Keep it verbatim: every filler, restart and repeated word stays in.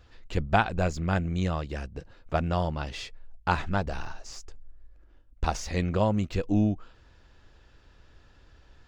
که بعد از من می آید و نامش احمد است. پس هنگامی که او